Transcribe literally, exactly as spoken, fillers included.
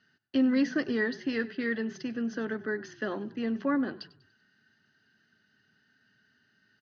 In recent years, he appeared in Steven Soderbergh's film, The Informant.